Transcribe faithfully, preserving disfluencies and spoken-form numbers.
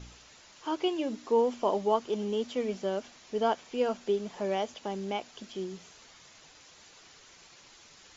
How can you go for a walk in a nature reserve without fear of being harassed by macaques?